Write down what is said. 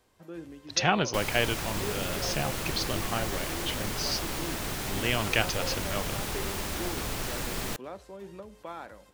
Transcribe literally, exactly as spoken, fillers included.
The town is located on the South Gippsland Highway, which links Leongatha to Melbourne.